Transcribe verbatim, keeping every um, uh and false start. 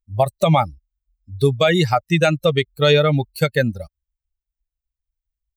ବର୍ତ୍ତମାନ ଦୁବାଇ ହାତୀଦାନ୍ତ ବିକ୍ରୟର ମୁଖ୍ୟ କେନ୍ଦ୍ର।